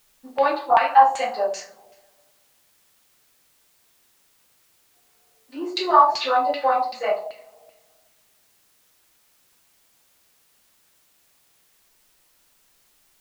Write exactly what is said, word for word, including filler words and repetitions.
Point Y as centers. These two arcs joined at point Z.